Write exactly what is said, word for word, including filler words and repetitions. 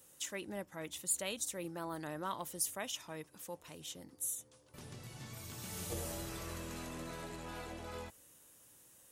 treatment approach for stage three melanoma offers fresh hope for patients.